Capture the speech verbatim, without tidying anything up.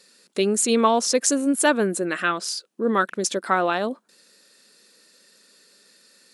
"Things seem all sixes and sevens in the house," remarked Mister Carlyle.